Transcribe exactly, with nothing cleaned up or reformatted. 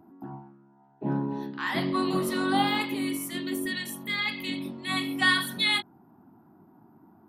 A nepomůžou léky, sebe, sebe stéky, nechám smět.